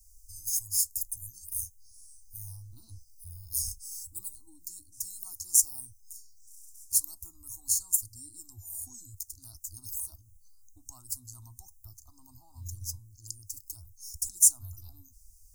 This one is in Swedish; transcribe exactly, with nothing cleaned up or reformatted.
hushållsekonomi. Mm. Nej, men det, det är ju verkligen så här, sådana här prenumerationstjänster, det är nog sjukt lätt, jag vet själv, och bara liksom glömma bort att ah, man har någonting som ligger och tickar. Till exempel om